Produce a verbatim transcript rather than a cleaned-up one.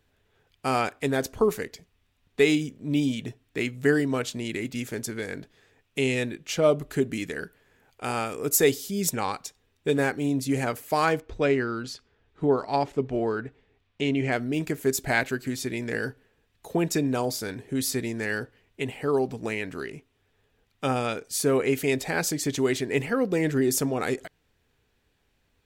Uh, and that's perfect. They need, they very much need a defensive end. And Chubb could be there. Uh, let's say he's not. Then that means you have five players who are off the board. And you have Minkah Fitzpatrick who's sitting there. Quentin Nelson who's sitting there. And Harold Landry. Uh, so a fantastic situation. And Harold Landry is someone I...